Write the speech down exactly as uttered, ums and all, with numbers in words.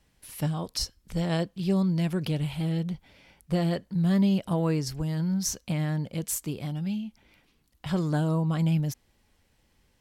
felt that you'll never get ahead, that money always wins and it's the enemy? Hello, my name is